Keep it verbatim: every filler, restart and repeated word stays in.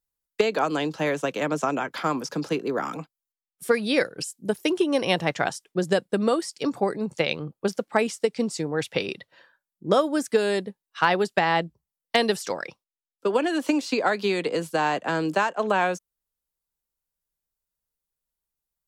big online players like Amazon dot com was completely wrong. For years, the thinking in antitrust was that the most important thing was the price that consumers paid. Low was good, high was bad, end of story. But one of the things she argued is that um, that allows